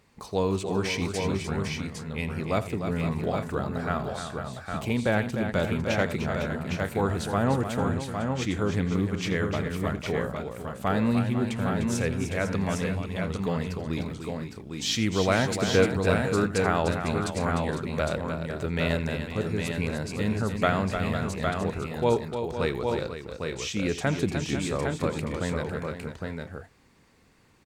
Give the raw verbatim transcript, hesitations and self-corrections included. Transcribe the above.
clothes or sheets in his room, and he left the room and walked around the house. He came back to the bedroom, checking on her, and before his final return, she heard him move a chair by the front door. Finally, he returned and said he had the money and was going to leave. She relaxed a bit, then heard towels being torn near the bed. The man then put his penis in her bound hands and told her, quote, play with it. She attempted to do so, but complained that her